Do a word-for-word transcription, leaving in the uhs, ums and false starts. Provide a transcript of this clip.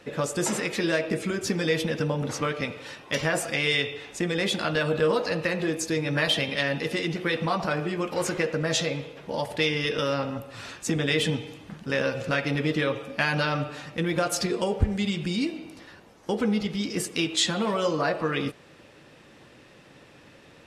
Because this is actually like the fluid simulation at the moment is working. It has a simulation under the hood and then it's doing a meshing. And if you integrate Manta, we would also get the meshing of the um, simulation, like in the video. And um, in regards to OpenVDB, OpenVDB is a general library.